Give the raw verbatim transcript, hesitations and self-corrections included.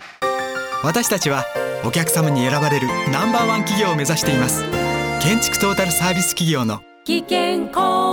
私たちはお客様に選ばれるナンバーワン企業を目指しています。建築トータルサービス企業の危険工